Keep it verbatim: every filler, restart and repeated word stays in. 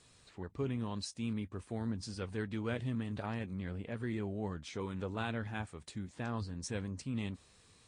for putting on steamy performances of their duet Him and I at nearly every award show in the latter half of two thousand seventeen and